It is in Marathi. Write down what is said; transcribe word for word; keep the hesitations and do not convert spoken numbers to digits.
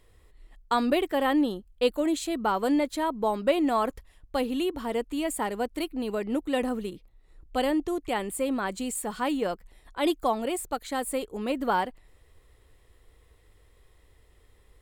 आंबेडकरांनी एकोणीसशे बावन्नच्या बॉम्बे नॉर्थ पहिली भारतीय सार्वत्रिक निवडणूक लढवली, परंतु त्यांचे माजी सहाय्यक आणि काँग्रेस पक्षाचे उमेदवार